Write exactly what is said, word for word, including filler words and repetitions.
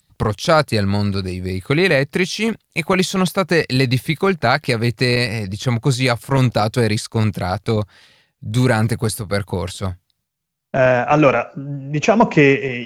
approcciati al mondo dei veicoli elettrici e quali sono state le difficoltà che avete, diciamo così, affrontato e riscontrato durante questo percorso. Eh, allora, diciamo che